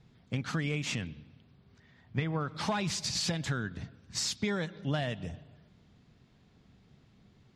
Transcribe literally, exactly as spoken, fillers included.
in creation. They were Christ-centered, Spirit-led.